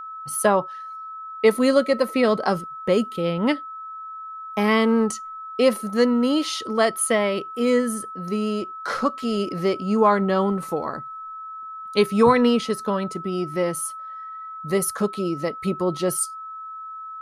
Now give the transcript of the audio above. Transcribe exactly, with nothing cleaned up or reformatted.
So if we look at the field of baking, and if the niche, let's say, is the cookie that you are known for, if your niche is going to be this, this cookie that people just